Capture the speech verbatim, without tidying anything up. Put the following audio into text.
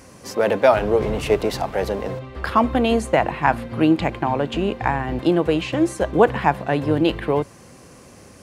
where the Belt and Road initiatives are present in. Companies that have green technology and innovations would have a unique role.